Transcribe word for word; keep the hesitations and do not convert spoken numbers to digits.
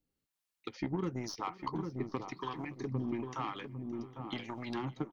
La figura di Isacco è particolarmente monumentale, illuminata